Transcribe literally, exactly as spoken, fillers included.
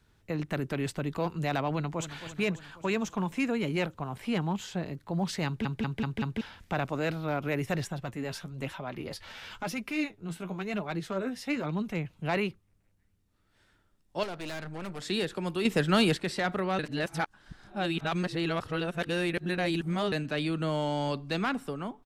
el territorio histórico de Álava. Bueno, pues, bueno, pues bien, bueno, pues, hoy hemos conocido y ayer conocíamos eh, cómo se amplían plan, plan, plan, plan, para poder realizar estas batidas de jabalíes. Así que nuestro compañero Gary Suárez se ha ido al monte. Gary. Hola, Pilar. Bueno, pues sí, es como tú dices, ¿no? Y es que se ha aprobado la treinta y uno de marzo, ¿no?